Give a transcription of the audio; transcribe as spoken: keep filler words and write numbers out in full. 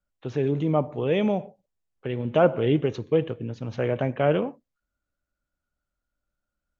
Entonces, de última, podemos preguntar, pedir presupuesto, que no se nos salga tan caro.